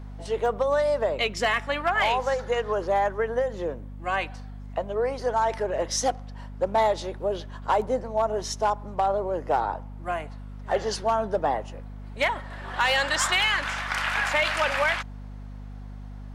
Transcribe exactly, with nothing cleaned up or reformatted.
She could believe it. Exactly right. All they did was add religion. Right. And the reason I could accept the magic was I didn't want to stop and bother with God. Right. I just wanted the magic. Yeah, I understand. Take what works.